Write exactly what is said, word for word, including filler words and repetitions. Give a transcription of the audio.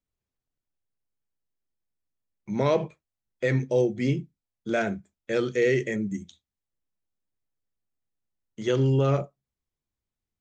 mob M O B land L A N D. يلا